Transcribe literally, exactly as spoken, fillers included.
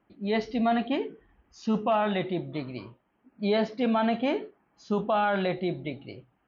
EST মানে কি superlative degree EST মানে কি সুপারলেটিভ ডিগ্রি